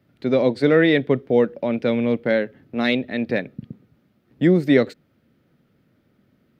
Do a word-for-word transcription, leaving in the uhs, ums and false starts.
to the auxiliary input port on terminal pair nine and ten. Use the auxiliary